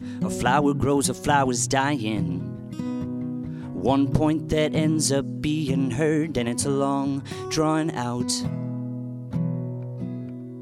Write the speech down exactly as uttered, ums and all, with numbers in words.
A flower grows, a flower's dying. One point that ends up being heard, and it's a long, drawn out